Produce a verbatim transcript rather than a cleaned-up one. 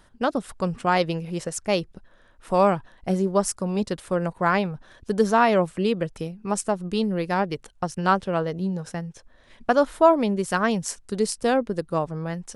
not of contriving his escape, for, as he was committed for no crime, the desire of liberty must have been regarded as natural and innocent, but of forming designs to disturb the government